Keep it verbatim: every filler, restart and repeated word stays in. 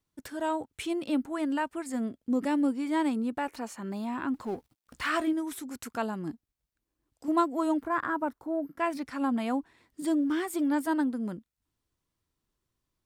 बोथोराव फिन एम्फौ एनलाफोरजों मोगा मोगि जानायनि बाथ्रा साननाया आंखौ थारैनो उसुखुथु खालामो। गुमा गयंफ्रा आबादखौ गाज्रि खालामनायाव जों मा जेंना जानांदोंमोन?